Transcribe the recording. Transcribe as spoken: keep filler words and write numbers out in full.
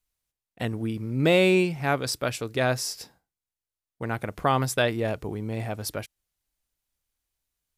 And we may have a special guest. We're not going to promise that yet, but we may have a special